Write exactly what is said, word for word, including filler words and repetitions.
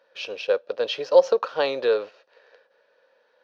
relationship, but then she's also kind of